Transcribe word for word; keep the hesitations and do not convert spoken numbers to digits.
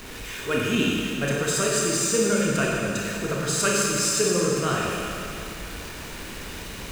when he met a precisely similar indictment with a precisely similar reply.